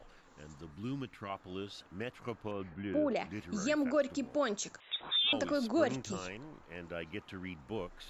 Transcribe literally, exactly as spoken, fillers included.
Пуля. Ем горький пончик. Он такой горький.